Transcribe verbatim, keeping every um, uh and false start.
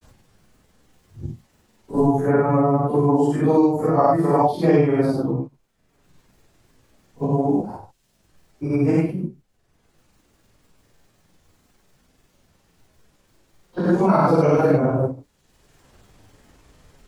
तो फिर तो उसकी तो फिर काफी जॉब्स की आई है वैसे तो तो ये टेलीफोन आंसर करता है